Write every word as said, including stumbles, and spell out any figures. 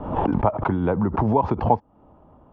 que la, le pouvoir se transforme